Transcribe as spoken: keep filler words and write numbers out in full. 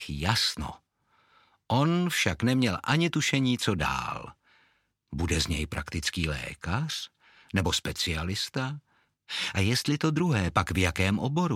jasno. On však neměl ani tušení, co dál. Bude z něj praktický lékař? Nebo specialista? A jestli to druhé, pak v jakém oboru?